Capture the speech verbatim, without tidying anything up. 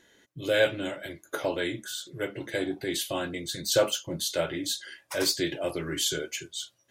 Lerner and colleagues replicated these findings in subsequent studies, as did other researchers.